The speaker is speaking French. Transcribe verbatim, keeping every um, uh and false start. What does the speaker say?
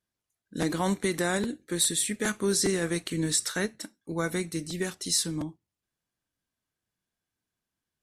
La grande pédale peut se superposer avec une strette ou avec des divertissements.